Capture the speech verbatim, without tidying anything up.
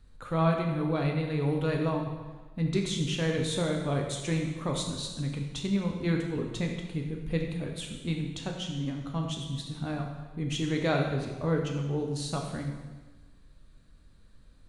cried in her way nearly all day long, and Dixon showed her sorrow by extreme crossness and a continual irritable attempt to keep her petticoats from even touching the unconscious Mister Hale, whom she regarded as the origin of all the suffering.